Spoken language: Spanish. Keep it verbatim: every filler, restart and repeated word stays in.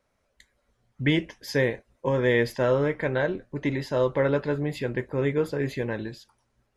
Bit C o de estado de canal utilizado para la transmisión de códigos adicionales.